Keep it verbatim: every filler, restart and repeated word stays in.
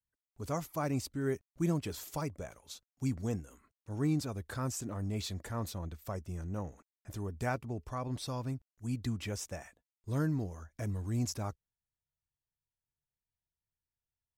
With our fighting spirit, we don't just fight battles, we win them. Marines are the constant our nation counts on to fight the unknown. And through adaptable problem solving, we do just that. Learn more at marines dot com.